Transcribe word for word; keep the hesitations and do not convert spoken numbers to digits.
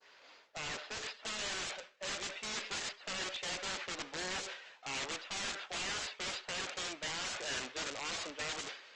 Uh, six-time M V P, six-time champion for the Bulls. Uh, retired twice. First time came back and did an awesome job with the